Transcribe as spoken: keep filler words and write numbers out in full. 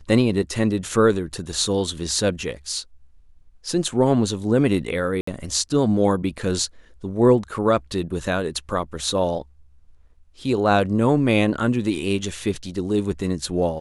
than he had attended further to the souls of his subjects. Since Rome was of limited area, and still more because the world corrupted without its proper salt, he allowed no man under the age of fifty to live within its walls.